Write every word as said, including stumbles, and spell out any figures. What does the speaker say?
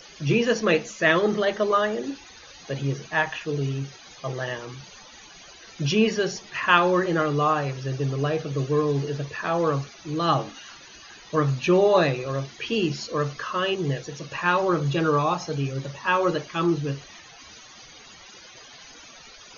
Jesus might sound like a lion, but he is actually a lamb. Jesus' power in our lives and in the life of the world is a power of love, or of joy, or of peace, or of kindness. It's a power of generosity, or the power that comes with